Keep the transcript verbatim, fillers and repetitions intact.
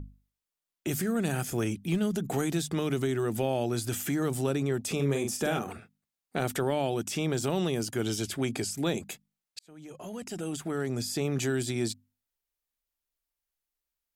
If you're an athlete, you know the greatest motivator of all is the fear of letting your teammates down. After all, a team is only as good as its weakest link, so you owe it to those wearing the same jersey as